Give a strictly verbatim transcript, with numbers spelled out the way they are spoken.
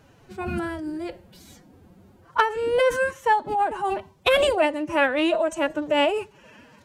from my lips. I've never felt more at home anywhere than Paris or Tampa Bay.